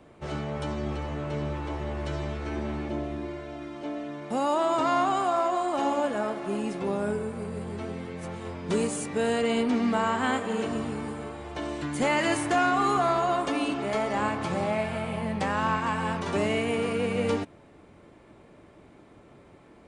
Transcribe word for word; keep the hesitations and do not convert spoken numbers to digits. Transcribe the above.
All of these words whispered in my ear tell a story that I cannot bear.